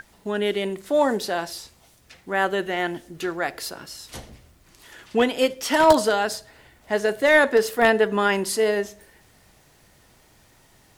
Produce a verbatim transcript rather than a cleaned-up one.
when it informs us rather than directs us. When it tells us, as a therapist friend of mine says,